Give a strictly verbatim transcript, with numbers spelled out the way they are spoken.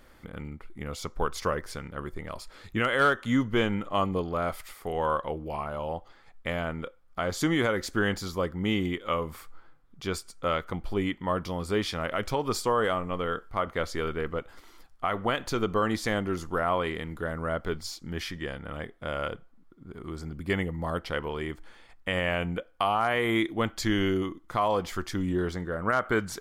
and, you know, support strikes and everything else. You know, Eric, you've been on the left for a while, and I assume you had experiences like me of just uh, complete marginalization. I, I told the story on another podcast the other day, but I went to the Bernie Sanders rally in Grand Rapids, Michigan, and I uh, it was in the beginning of March, I believe. And I went to college for two years in Grand Rapids,